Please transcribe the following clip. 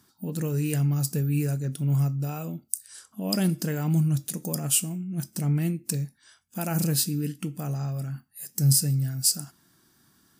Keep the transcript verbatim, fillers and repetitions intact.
otro día más de vida que tú nos has dado. Ahora entregamos nuestro corazón, nuestra mente, para recibir tu palabra, esta enseñanza.